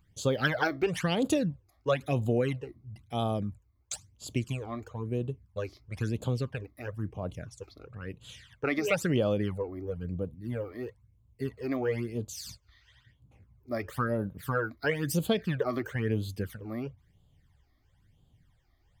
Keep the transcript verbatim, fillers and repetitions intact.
So like I, I've been trying to like avoid um speaking on COVID, like because it comes up in every podcast episode, right? But I guess yeah. that's the reality of what we live in. But you know, it, it in a way, it's like for for I mean, it's affected other creatives differently.